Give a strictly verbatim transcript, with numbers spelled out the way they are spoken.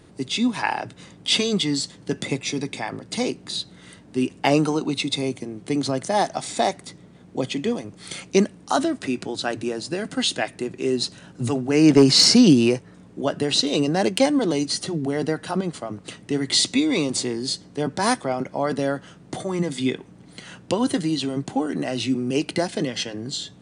that you have changes the picture the camera takes. The angle at which you take and things like that affect what you're doing. In other people's ideas, their perspective is the way they see what they're seeing. And that again relates to where they're coming from. Their experiences, their background, are their point of view. Both of these are important as you make definitions